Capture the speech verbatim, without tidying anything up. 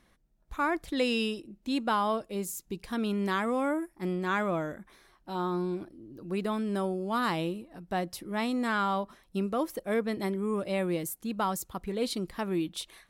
Partly, Dibao is becoming narrower and narrower. Um, we don't know why, but right now, in both the urban and rural areas, Dibao's population coverage